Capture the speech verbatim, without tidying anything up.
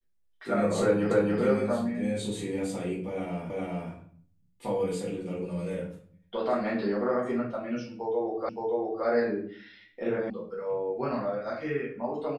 Claro, o sea, Tienes, yo, tú, tú yo creo que tienes, también, tienes sus ideas ahí para, para favorecerles de alguna manera. totalmente, yo creo que al final también es un poco buscar, un poco buscar el, el beneficio, pero bueno, la verdad que me ha gustado